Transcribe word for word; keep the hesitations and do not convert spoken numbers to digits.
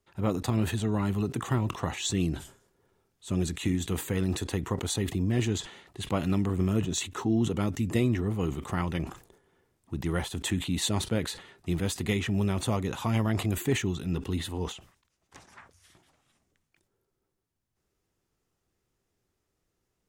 about the time of his arrival at the crowd crush scene. Song is accused of failing to take proper safety measures, despite a number of emergency calls about the danger of overcrowding. With the arrest of two key suspects, the investigation will now target higher-ranking officials in the police force.